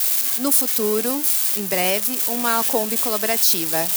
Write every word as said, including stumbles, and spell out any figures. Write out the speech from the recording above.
no futuro, em breve, uma Kombi colaborativa.